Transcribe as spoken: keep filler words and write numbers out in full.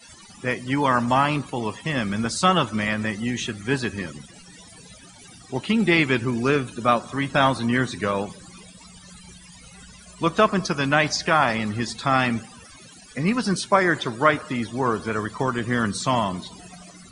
that you are mindful of him, and the Son of Man, that you should visit him. Well, King David, who lived about three thousand years ago, looked up into the night sky in his time, and he was inspired to write these words that are recorded here in Psalms.